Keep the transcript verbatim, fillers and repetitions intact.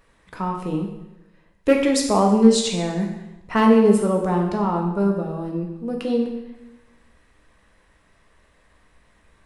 Coffee. Victor sprawled in his chair, patting his little brown dog, Bobo, and looking